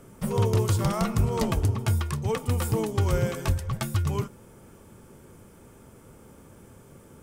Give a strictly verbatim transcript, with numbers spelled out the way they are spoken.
fowó ṣàánú o ó tún fowó ẹ.